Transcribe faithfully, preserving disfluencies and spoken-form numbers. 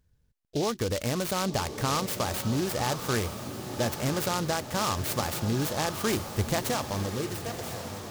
Or go to amazon.com slash news ad free. That's amazon.com slash news ad free to catch up on the latest episode.